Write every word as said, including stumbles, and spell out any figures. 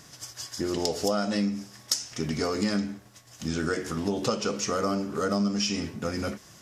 Give it a little flattening. Good to go again. These are great for little touch-ups right on right on the machine. Don't even have